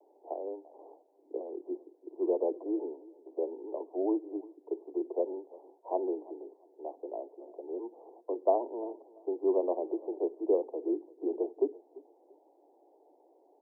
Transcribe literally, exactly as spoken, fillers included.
Teilen, äh, sich sogar dagegen wenden, obwohl sie sich dazu bekennen, handeln sie nicht nach den Einzelunternehmen. Und Banken sind sogar noch ein bisschen perfider unterwegs, die unterstützen